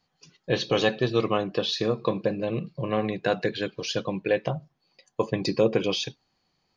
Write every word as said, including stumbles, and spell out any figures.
Els projectes d'urbanització comprendran una unitat d'execució completa o fins i tot els dos sectors.